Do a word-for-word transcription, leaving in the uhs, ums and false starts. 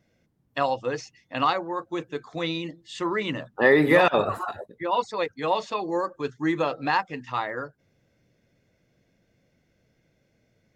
Elvis, and I work with the Queen, Serena. There you, you go. You also you also work with Reba McEntire.